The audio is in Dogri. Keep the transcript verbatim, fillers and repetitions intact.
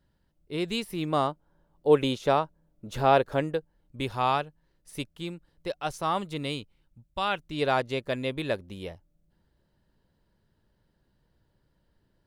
एह्‌दी सीमा ओडिशा, झारखंड, बिहार, सिक्किम ते असम जनेही भारती राज्यें कन्नै बी लगदी ऐ।